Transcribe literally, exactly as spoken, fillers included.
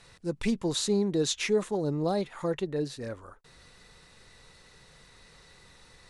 The people seemed as cheerful and light-hearted as ever.